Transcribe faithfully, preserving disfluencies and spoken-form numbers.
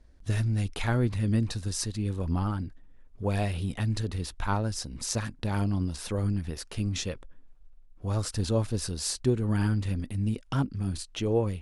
Then they carried him into the city of Oman, where he entered his palace and sat down on the throne of his kingship, whilst his officers stood around him in the utmost joy.